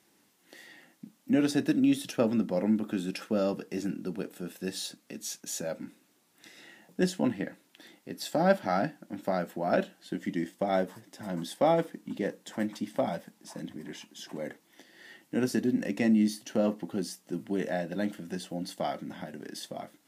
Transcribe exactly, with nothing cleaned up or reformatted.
Notice I didn't use the twelve on the bottom because the twelve isn't the width of this, it's seven. This one here, it's five high and five wide, so if you do five times five, you get twenty-five centimeters squared. Notice I didn't again use the twelve because the, uh, the length of this one's five and the height of it is five.